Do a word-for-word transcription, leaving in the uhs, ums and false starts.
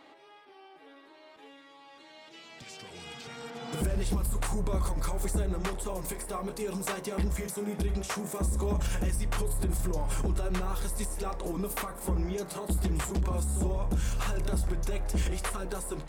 Wenn ich mal zu Kuba komm, kauf ich seine Mutter und fix damit ihren seit Jahren viel zu niedrigen Schufa-Score. Ey, sie putzt den Floor und danach ist die Slut ohne Fuck von mir trotzdem super sore. Halt das bedeckt, ich zahl das im